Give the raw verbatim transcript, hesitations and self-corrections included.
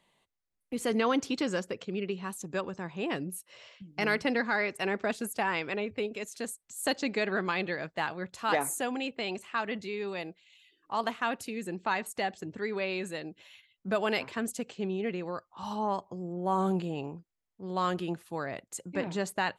who said, no one teaches us that community has to build with our hands mm-hmm. and our tender hearts and our precious time. And I think it's just such a good reminder of that. We're taught yeah. so many things, how to do, and all the how-tos and five steps and three ways. And, but when it comes to community, we're all longing, longing for it. But yeah. just that